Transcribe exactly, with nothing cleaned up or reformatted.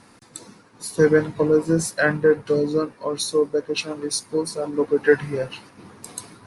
Seven colleges and a dozen or so vocational schools are located here.